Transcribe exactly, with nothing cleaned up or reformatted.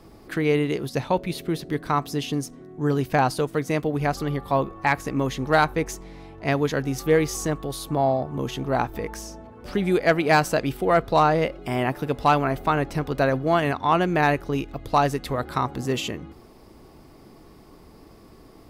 created. It was to help you spruce up your compositions really fast. So for example, we have something here called Accent Motion Graphics, and which are these very simple small motion graphics. Preview every asset before I apply it, and I click apply when I find a template that I want, and it automatically applies it to our composition.